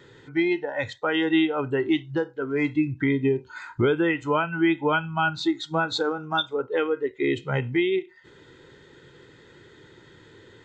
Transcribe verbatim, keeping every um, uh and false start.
be the expiry of the iddat, the waiting period, whether it's one week, one month, six months, seven months, whatever the case might be.